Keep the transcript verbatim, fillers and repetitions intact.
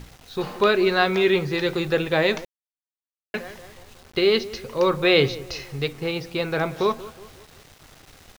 Super इनामी rings, ये देखो इधर लिखा है टेस्ट और बेस्ट। देखते हैं इसके अंदर हमको